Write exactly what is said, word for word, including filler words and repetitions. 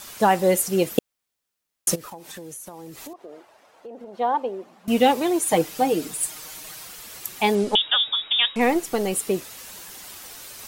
diversity of things and culture is so important, in Punjabi, you don't really say please. And parents, when they speak